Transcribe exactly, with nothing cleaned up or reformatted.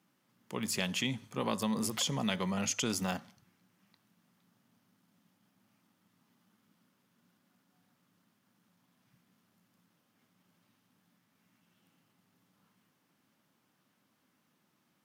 Policjanci prowadzą zatrzymanego mężczyznę.